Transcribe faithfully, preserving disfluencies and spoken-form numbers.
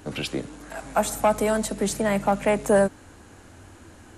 në Prishtinë. Është fati jonë që Prishtina i ka kretë